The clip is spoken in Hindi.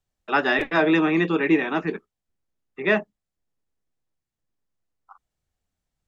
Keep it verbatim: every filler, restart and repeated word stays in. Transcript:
चला जाएगा अगले महीने, तो रेडी रहना फिर। ठीक है।